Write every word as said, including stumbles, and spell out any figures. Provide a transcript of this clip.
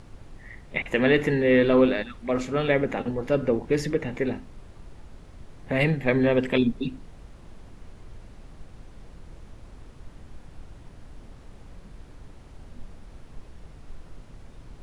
احتماليه ان لو لو برشلونه لعبت على المرتده وكسبت هتلعب. فاهم فاهم اللي انا بتكلم فيه.